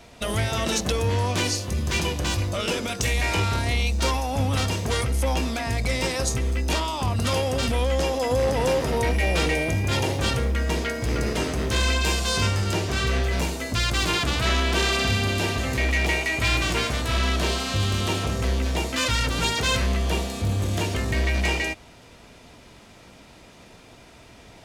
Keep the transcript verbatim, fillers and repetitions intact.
Around his doors, Liberty, I ain't gonna work for Maggie's pa no more.